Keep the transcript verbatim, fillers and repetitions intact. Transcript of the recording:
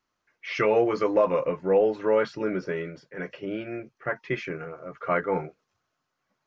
Shaw was a lover of Rolls-Royce limousines and a keen practitioner of Qigong.